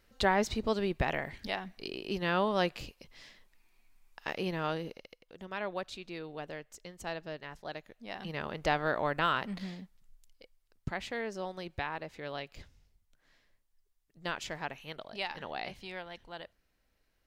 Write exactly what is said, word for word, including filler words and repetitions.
drives people to be better. Yeah. You know, like, you know, no matter what you do, whether it's inside of an athletic, yeah. you know, endeavor or not, mm-hmm. pressure is only bad if you're like not sure how to handle it yeah. in a way. If you're like, let it